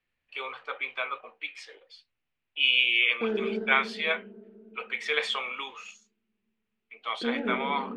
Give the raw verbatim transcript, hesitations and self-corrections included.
que uno está pintando con píxeles. Y en última instancia, los píxeles son luz. Entonces estamos